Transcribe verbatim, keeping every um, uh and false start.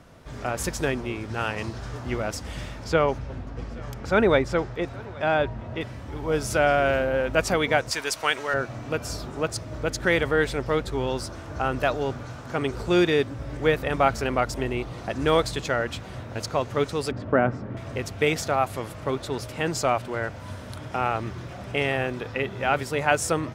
uh, six ninety-nine U S. So, so anyway, so it uh, it was uh, that's how we got to this point where let's let's let's create a version of Pro Tools um, that will come included with Mbox and Mbox Mini at no extra charge. It's called Pro Tools Express. It's based off of Pro Tools ten software, um, and it obviously has some